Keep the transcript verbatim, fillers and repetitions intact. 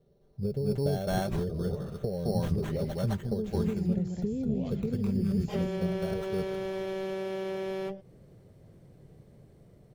Little, Little Bass River forms the western portion of the community of Bass River.